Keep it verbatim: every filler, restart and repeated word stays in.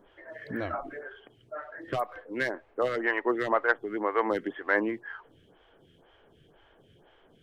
Ναι. ΣΑΠ, ναι. Τώρα ο Γενικός Γραμματέας του Δήμου εδώ με επισημαίνει